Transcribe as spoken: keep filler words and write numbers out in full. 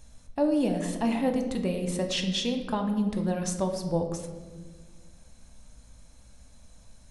"Oh yes, I heard it today," said Shinshin, coming into the Rostov's box.